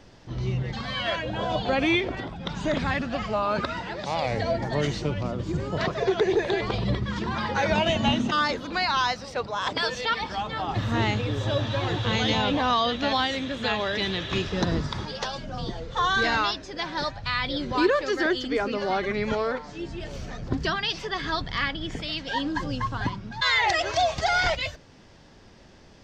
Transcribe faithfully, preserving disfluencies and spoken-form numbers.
Ready? Say hi to the vlog. Hi. I've already said hi to the vlog. I got it nice. Eyes. Look, my eyes are so black. No, stop. Hi. It's so dark. I know. I know. The lighting does not work. It's gonna be good. Hi. Yeah. Donate to the Help Addie Watch. You don't deserve to be on the vlog anymore. Donate to the Help Addie Save Ainsley Fund.